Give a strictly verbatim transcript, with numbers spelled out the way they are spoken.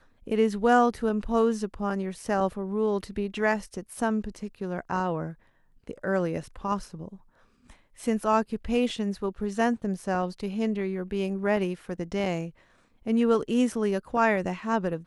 It is well to impose upon yourself a rule to be dressed at some particular hour, the earliest possible, since occupations will present themselves to hinder your being ready for the day, and you will easily acquire the habit of